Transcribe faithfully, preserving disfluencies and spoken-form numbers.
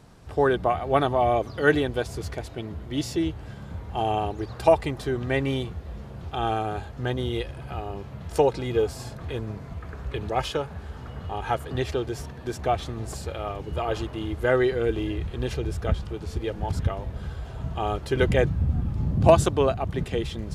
Supported by one of our early investors, Caspian V C. Uh, we're talking to many, uh, many uh, thought leaders in in Russia. Uh, have initial dis discussions uh, with the R G D, very early initial discussions with the city of Moscow, uh, to look at possible applications